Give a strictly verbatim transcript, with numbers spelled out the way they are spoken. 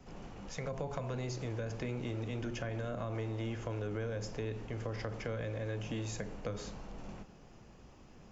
Singapore companies investing in Indochina are mainly from the real estate, infrastructure and energy sectors.